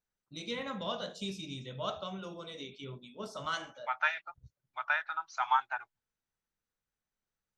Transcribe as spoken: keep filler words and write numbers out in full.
लेकिन है ना बहुत अच्छी सीरीज है, बहुत कम लोगों ने देखी होगी, वो समांतर। बताइए तो बताइए तो नाम समांतर।